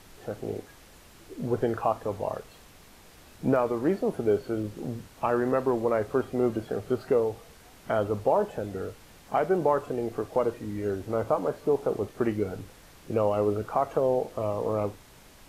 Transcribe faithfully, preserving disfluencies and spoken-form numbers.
techniques within cocktail bars. Now, the reason for this is I remember when I first moved to San Francisco as a bartender, I've been bartending for quite a few years, and I thought my skill set was pretty good. You know, I was a cocktail, uh, or I